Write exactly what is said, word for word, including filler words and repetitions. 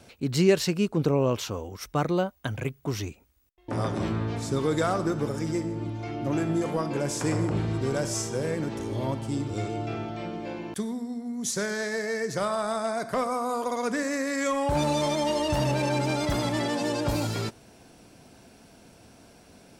Itziar Seguí controla el so. Us parla Enric Cosí. Paris se regarde briller dans le miroir glacé de la Seine tranquille. Tous ces accordéons.